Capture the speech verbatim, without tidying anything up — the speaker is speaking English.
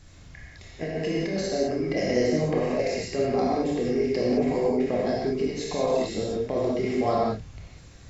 Educators agree that there is no perfect system but most believe the move away from aggregate scores is a positive one.